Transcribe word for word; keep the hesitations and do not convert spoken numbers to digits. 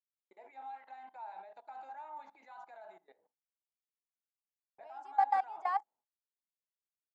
ये भी हमारे टाइम का है। मैं तो कह तो रहा हूँ इसकी जांच करा दीजिए। बताइए जांच